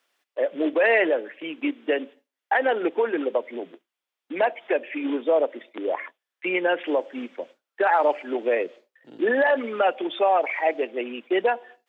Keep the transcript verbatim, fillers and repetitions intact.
مبالغ فيه جدا. انا اللي كل اللي بطلبه مكتب في وزاره السياحه، في ناس لطيفه تعرف لغات، لما تصار حاجه زي كده